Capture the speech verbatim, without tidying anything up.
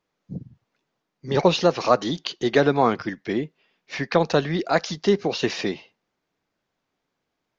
Miroslav Radić, également inculpé, fut quant à lui acquitté pour ces faits.